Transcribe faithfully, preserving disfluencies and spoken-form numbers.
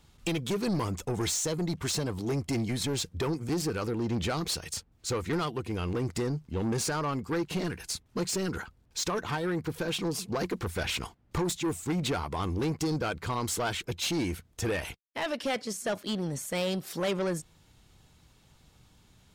In a given month, over seventy percent of LinkedIn users don't visit other leading job sites. So if you're not looking on LinkedIn, you'll miss out on great candidates like Sandra. Start hiring professionals like a professional. Post your free job on linkedin dot com slash achieve today. Ever catch yourself eating the same flavorless